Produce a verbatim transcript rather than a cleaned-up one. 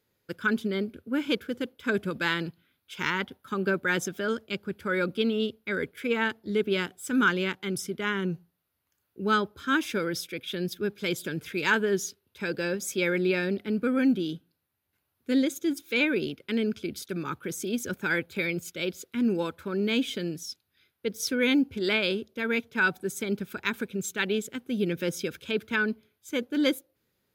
the continent were hit with a total ban. Chad, Congo, Brazzaville, Equatorial Guinea, Eritrea, Libya, Somalia, and Sudan. While partial restrictions were placed on three others, Togo, Sierra Leone, and Burundi. The list is varied and includes democracies, authoritarian states, and war-torn nations. But Suren Pillay, director of the Center for African Studies at the University of Cape Town, said the list